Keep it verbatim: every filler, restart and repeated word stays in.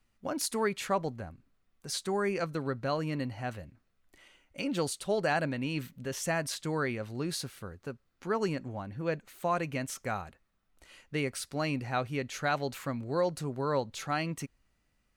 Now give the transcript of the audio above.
One story troubled them, the story of the rebellion in heaven. Angels told Adam and Eve the sad story of Lucifer, the brilliant one who had fought against God. They explained how he had traveled from world to world trying to